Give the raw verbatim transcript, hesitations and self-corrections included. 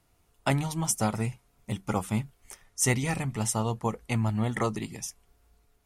Años más tarde, el Prof. sería reemplazado por Emanuel Rodríguez.